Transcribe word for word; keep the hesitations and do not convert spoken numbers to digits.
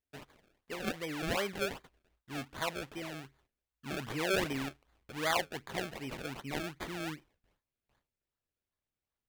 It was the largest Republican majority throughout the country since nineteen